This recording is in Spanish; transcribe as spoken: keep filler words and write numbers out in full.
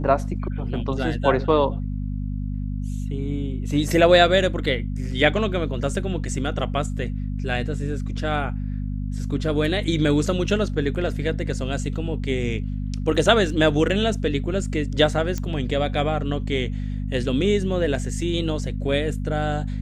drásticos, no, entonces por eso... Sí, sí, sí la voy a ver, porque ya con lo que me contaste como que sí me atrapaste. La neta sí se escucha, se escucha buena y me gustan mucho las películas, fíjate que son así como que... Porque, ¿sabes? Me aburren las películas que ya sabes como en qué va a acabar, ¿no? Que es lo mismo del asesino, secuestra